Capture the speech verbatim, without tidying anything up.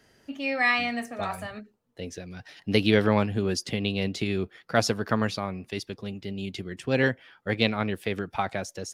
Thank you, Ryan. This was Bye. awesome. Thanks, Emma. And thank you, everyone who was tuning into Crossover Commerce on Facebook, LinkedIn, YouTube, or Twitter, or again, on your favorite podcast destination.